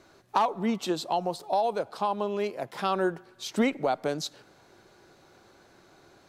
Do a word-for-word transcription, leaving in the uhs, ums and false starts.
outreaches almost all the commonly encountered street weapons